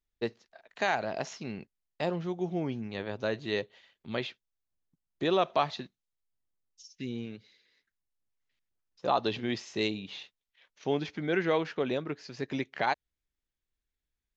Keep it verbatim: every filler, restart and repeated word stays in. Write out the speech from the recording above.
É, cara, assim, era um jogo ruim, a verdade é. Mas pela parte, sim, sei lá, dois mil e seis. Foi um dos primeiros jogos que eu lembro que se você clicar